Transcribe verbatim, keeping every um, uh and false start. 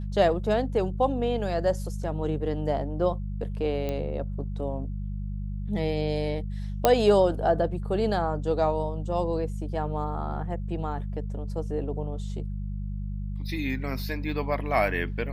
Cioè, ultimamente un po' meno e adesso stiamo riprendendo perché appunto eh, poi io da da piccolina giocavo a un gioco che si chiama Happy Market, non so se lo conosci. Sì, ne ho sentito parlare, però